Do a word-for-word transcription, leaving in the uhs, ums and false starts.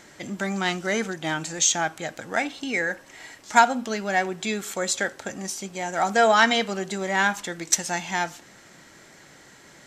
Didn't bring my engraver down to the shop yet, but right here, probably what I would do before I start putting this together, although I'm able to do it after because I have